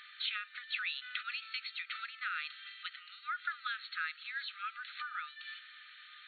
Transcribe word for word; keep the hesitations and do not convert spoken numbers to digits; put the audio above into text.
Chapter three, twenty-six through twenty-nine. With more from last time, here's Robert Furrow.